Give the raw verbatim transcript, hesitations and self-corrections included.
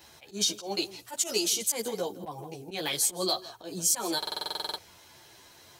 一十公里。它这里是再度的往里面来说了，呃，一项呢。